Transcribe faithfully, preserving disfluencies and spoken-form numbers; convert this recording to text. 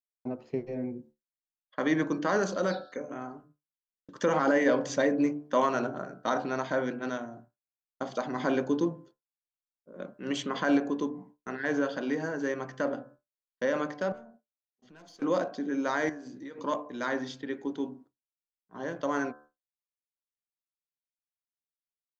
أنا بخير. حبيبي، كنت عايز أسألك آه، تقترح عليا أو تساعدني. طبعا أنا أنت عارف إن أنا حابب إن أنا أفتح محل كتب. آه، مش محل كتب، أنا عايز أخليها زي مكتبة. هي مكتبة وفي نفس الوقت اللي عايز يقرأ، اللي عايز يشتري كتب معايا طبعا.